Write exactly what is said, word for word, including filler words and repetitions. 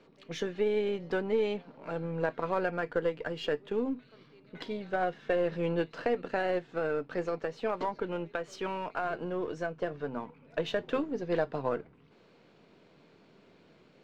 Je vais donner euh, la parole à ma collègue Aïchatou, qui va faire une très brève euh, présentation avant que nous ne passions à nos intervenants. Aïchatou, vous avez la parole.